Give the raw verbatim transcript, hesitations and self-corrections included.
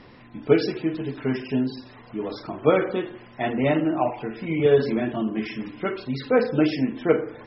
He persecuted the Christians. He was converted, and then after a few years he went on missionary trips. His first missionary trip